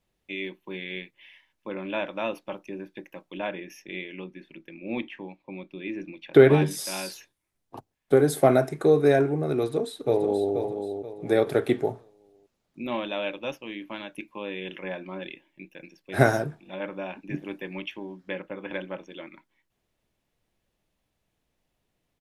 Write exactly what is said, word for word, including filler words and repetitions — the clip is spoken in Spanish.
Eh, fue, fueron la verdad dos partidos espectaculares, eh, los disfruté mucho, como tú dices, muchas ¿Tú eres, faltas. tú eres fanático de alguno de los dos o de otro equipo? No, la verdad soy fanático del Real Madrid, entonces pues la verdad disfruté mucho ver perder al Barcelona.